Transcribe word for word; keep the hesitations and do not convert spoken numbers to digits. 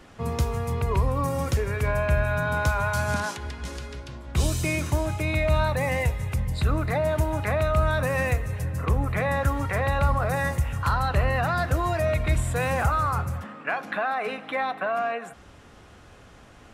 टूटी फूटी यारे झूठे मूठे वादे रूठे रूठे लम्हे आधे अधूरे किस्से हाँ रखा ही क्या था इस